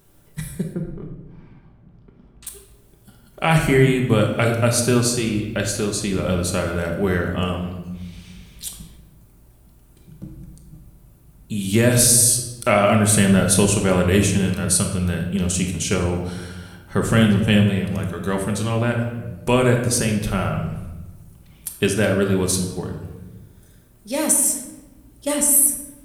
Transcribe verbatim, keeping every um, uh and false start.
I hear you, but I, I still see I still see the other side of that where um, yes, I understand that social validation and that's something that, you know, she can show her friends and family and like her girlfriends and all that. But at the same time, is that really what's important? Yes. Yes.